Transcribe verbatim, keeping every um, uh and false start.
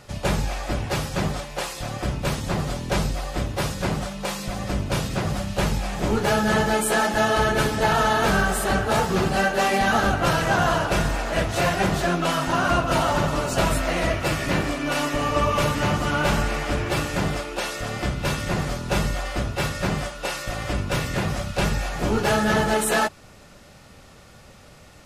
ಭೂತನಾದ ಸದಾನಂದ ಸರ್ವಭೂತ ದಯಾಪರ ರಕ್ಷ ರಕ್ಷ ಮಹಾಬಾಹೋ ಶಾಸ್ತ್ರೇ ನಮೋ ನಮಃ. ಭೂತನಾದ